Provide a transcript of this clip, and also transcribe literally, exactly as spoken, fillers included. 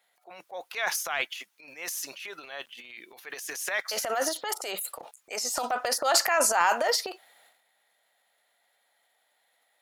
como qualquer site nesse sentido, né, de oferecer sexo. Esse é mais específico. Esses são para pessoas casadas que